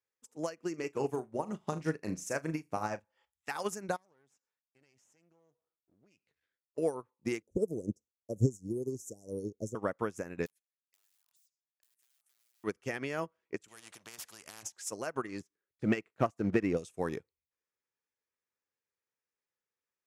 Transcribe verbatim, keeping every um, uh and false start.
likely make over one hundred seventy-five thousand dollars in a single week, or the equivalent of his yearly salary as a representative. With Cameo, it's where you can basically ask celebrities to make custom videos for you.